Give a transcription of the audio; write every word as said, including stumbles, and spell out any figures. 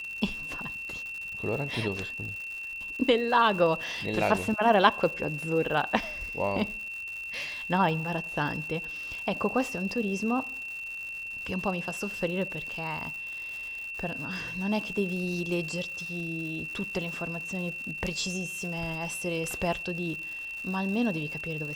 Infatti. Colorante dove, scusa? Nel lago, Nel per far lago? sembrare l'acqua più azzurra. Wow. No, è imbarazzante. Ecco, questo è un turismo che un po' mi fa soffrire perché per- non è che devi leggerti tutte le informazioni precisissime, essere esperto di, ma almeno devi capire dove